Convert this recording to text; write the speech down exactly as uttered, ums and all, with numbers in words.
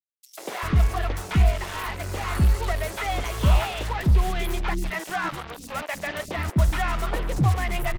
Drama,